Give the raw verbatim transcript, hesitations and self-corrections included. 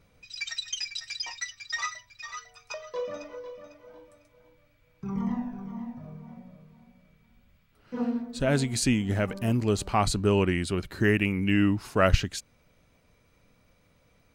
So as you can see, you have endless possibilities with creating new, fresh